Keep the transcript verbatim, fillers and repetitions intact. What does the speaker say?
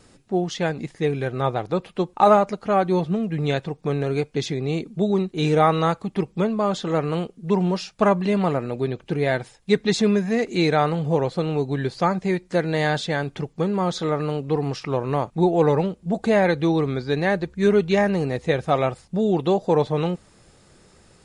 Bu şan islegleri nazarda tutup Azatlyk radiosynyň dünýä türkmenleri gepleşigini bugün Eýranyň türkmen başylarynyň durmuş problemalaryna gönükdirýäris. Gepleşigimizde Eýranyň Horasan we Gülistan tewitlerine ýaşaýan türkmen başylarynyň durmuşlaryna we olaryň bu käre döwrümizde nädip ýöredýändigine ser salarys. Bu urda Horasanyň